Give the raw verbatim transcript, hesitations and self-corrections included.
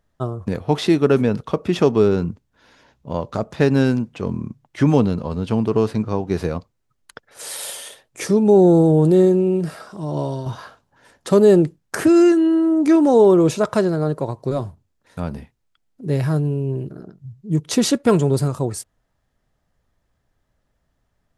어, 네, 혹시 그러면 커피숍은 어, 카페는 좀 규모는 어느 정도로 생각하고 계세요? 규모는, 어, 저는 큰 규모로 시작하지는 않을 것 같고요. 아, 네. 네, 한 육, 칠십 평 정도 생각하고 있습니다.